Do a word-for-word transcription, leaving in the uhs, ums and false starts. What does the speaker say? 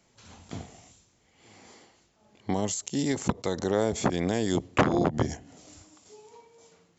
морские фотографии на ютубе